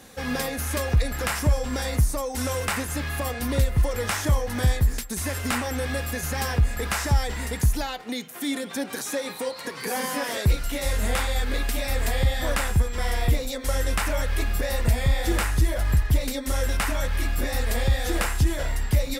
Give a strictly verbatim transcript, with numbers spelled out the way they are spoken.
Man, zo in control, man, solo, dus ik vang meer voor de show, man. Dus zeg die mannen net te zijn, ik shine, ik slaap niet, vierentwintig zeven op de grind. Ik ken hem, ik ken hem, whatever man. Ken je Murder Turk, ik ben hem. Yeah, yeah. Ken je Murder Turk, ik ben hem. Yeah, yeah. Ken je